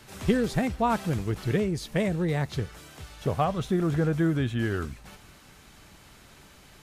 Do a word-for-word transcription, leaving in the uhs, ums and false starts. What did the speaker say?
Here's Hank Bachman with today's fan reaction. So how the Steelers going to do this year?